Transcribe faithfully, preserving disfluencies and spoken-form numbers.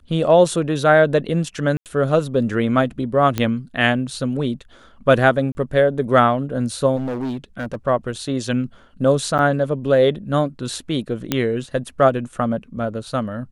He also desired that instruments for husbandry might be brought him, and some wheat. But having prepared the ground, and sown the wheat at the proper season, no sign of a blade, not to speak of ears, had sprouted from it by the summer.